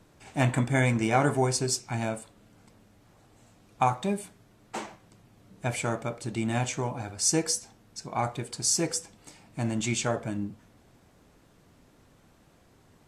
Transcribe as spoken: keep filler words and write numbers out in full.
And comparing the outer voices, I have octave, F sharp up to D natural, I have a sixth, so octave to sixth, and then G sharp and